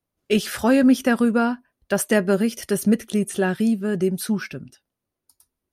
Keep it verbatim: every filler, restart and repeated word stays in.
Ich freue mich darüber, dass der Bericht des Mitglieds Larive dem zustimmt.